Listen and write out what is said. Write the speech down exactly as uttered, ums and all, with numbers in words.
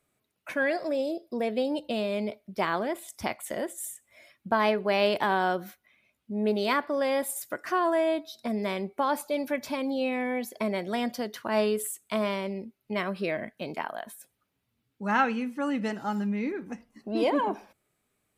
currently living in Dallas, Texas, by way of Minneapolis for college, and then Boston for ten years, and Atlanta twice, and now here in Dallas. Wow, you've really been on the move. Yeah.